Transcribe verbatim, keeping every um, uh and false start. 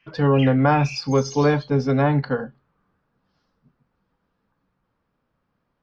conductor on the mast was left as an anchor.